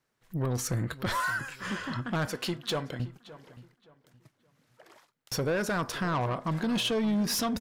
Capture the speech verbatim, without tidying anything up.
will sync, but I have to keep jumping. So there's our tower. I'm going to show you something